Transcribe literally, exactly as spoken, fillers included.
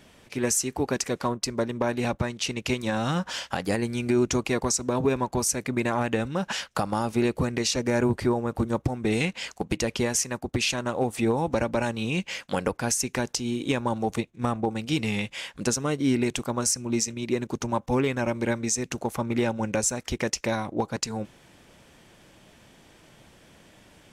Kila siku katika kaunti mbalimbali hapa nchini Kenya, ajali nyingi hutokea kwa sababu ya makosa ya kibinadamu, kama vile kuendesha gari ukiwa umekunywa pombe kupita kiasi na kupishana ovyo barabarani, mwendo kasi, kati ya mambo mambo mengine. Mtazamaji, letu kama Simulizi Media ni kutuma pole na rambirambi zetu kwa familia ya mwenda zake katika wakati huu.